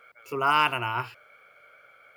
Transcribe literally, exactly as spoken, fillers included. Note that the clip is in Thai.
สุราษฎร์อะนะ